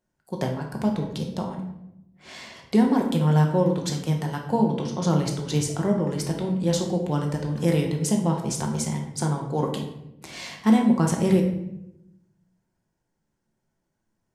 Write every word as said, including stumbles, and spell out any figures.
kuten vaikkapa tutkintoon. Työmarkkinoilla ja koulutuksen kentällä koulutus osallistuu siis rodullistetun ja sukupuolitetun eriytymisen vahvistamiseen, sanoo Kurki. Hänen mukaansa eri